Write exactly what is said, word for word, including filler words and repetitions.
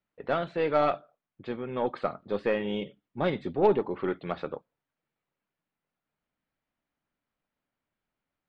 男性が自分の奥さん、女性に毎日暴力を振るってましたと。